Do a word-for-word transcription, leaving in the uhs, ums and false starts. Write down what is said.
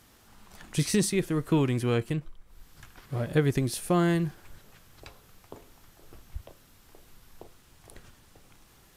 Just gonna see if the recording's working. Right, everything's fine.